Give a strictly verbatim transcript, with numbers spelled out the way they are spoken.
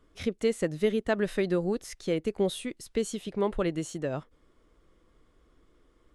crypter cette véritable feuille de route qui a été conçue spécifiquement pour les décideurs.